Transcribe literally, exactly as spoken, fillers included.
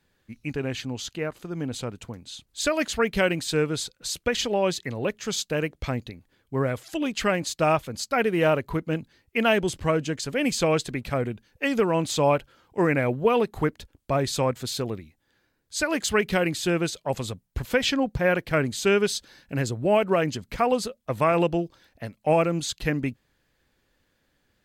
the international scout for the Minnesota Twins. Sellex Recoating Service specialise in electrostatic painting, where our fully trained staff and state-of-the-art equipment enables projects of any size to be coated either on-site or in our well-equipped Bayside facility. Sellex Recoating Service offers a professional powder coating service and has a wide range of colours available, and items can be